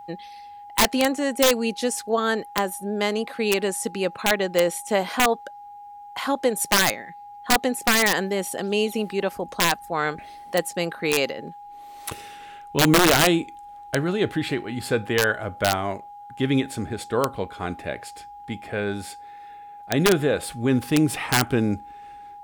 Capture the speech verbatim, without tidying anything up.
At the end of the day, we just want as many creatives to be a part of this to help help inspire, help inspire on this amazing, beautiful platform that's been created. Well, Mary, I, I really appreciate what you said there about giving it some historical context, because I know this, when things happen